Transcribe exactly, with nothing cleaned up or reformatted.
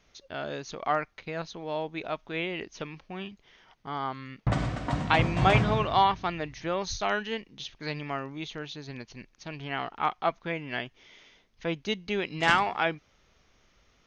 uh, so our castle will all be upgraded at some point. Um, I might hold off on the drill sergeant just because I need more resources, and it's a seventeen hour upgrade. And I, if I did do it now, I